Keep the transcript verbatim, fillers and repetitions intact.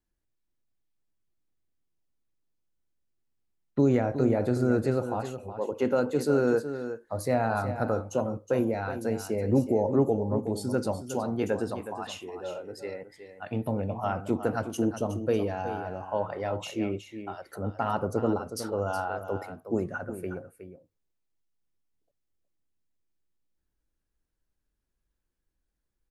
对呀，对呀，就是就是滑雪，我我觉得就是好像它的装备呀、这些，如果如果我们不是这种专业的这种滑雪的这些啊、运动员的话，就跟他租装备呀、然后还要去啊、可能搭的这个缆车啊，都挺贵的，它的费用。